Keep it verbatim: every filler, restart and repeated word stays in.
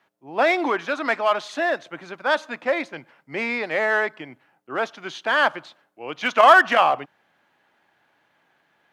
language doesn't make a lot of sense, because if that's the case, then me and Eric and the rest of the staff, it's, well, it's just our job.